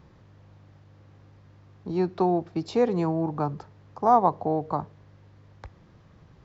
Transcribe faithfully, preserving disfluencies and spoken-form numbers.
ютуб вечерний ургант клава кока